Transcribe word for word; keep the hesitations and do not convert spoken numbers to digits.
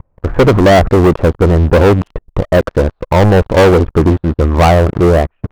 The fit of laughter which has been indulged to excess almost always produces a violent reaction.